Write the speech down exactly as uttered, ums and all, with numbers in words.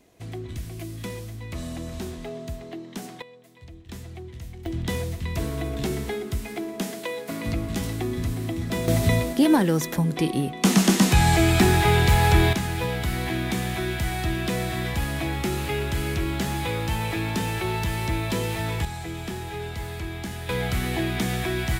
gemalos punkt de